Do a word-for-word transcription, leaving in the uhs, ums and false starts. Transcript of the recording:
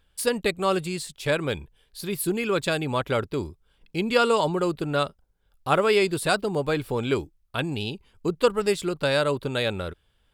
Sun technologies chairman Shri Sunil Vachani మాట్లాడుతూ, ఇండియాలో అమ్ముడవుతున్న అరవై ఐదు శాతం మొబైల్ ఫోన్లు అన్నీ ఉత్తరప్రదేశ్ లో తయారవుతున్నాయన్నారు.